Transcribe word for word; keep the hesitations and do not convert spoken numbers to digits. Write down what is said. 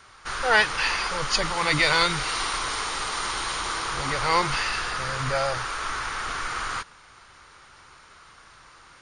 Alright, I'll check it when I get home. When I get home. And, uh,